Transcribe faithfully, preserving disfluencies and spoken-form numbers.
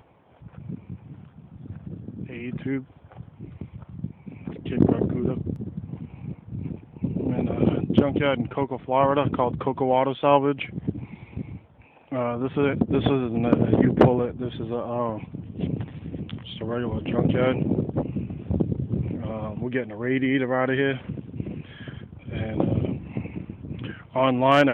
Hey YouTube, Kid Barracuda. I'm in a junkyard in Cocoa, Florida called Cocoa Auto Salvage. Uh, this is this isn't a U pull it. This is a uh, just a regular junkyard. Uh, we're getting a radiator out of here, and uh, online.